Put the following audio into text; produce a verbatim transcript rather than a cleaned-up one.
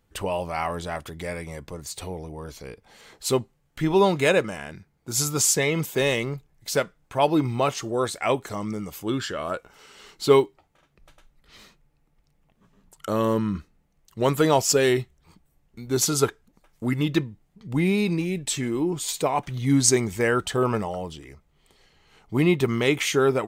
twelve hours after getting it, but it's totally worth it. So people don't get it, man. This is the same thing, except probably much worse outcome than the flu shot. So, um, one thing I'll say, this is a, we need to, we need to stop using their terminology. We need to make sure that